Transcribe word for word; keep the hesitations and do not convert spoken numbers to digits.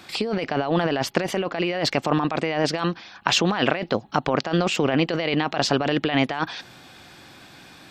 de cada una de las trece localidades que forman parte de ADESGAM asuma el reto, aportando su granito de arena para salvar el planeta